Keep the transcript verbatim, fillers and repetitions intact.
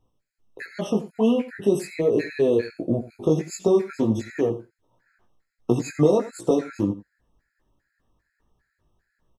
Eu acho ruim que esse, é, o que a gente tem hoje em dia, a gente menos tem.